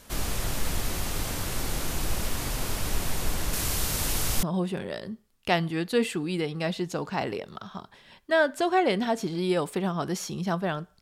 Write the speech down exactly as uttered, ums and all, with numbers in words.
候选人感觉最属意的应该是邹开莲嘛哈。那邹开莲他其实也有非常好的形象，非常